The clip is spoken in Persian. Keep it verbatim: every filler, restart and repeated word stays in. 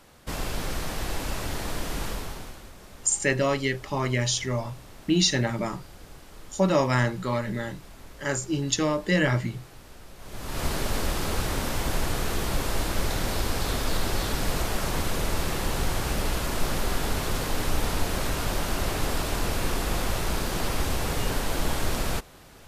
صدای پایش را میشنوم. خداوندگار من، از اینجا برویم.